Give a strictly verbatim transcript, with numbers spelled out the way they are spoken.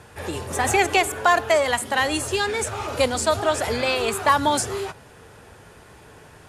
Así es que es parte de las tradiciones que nosotros le estamos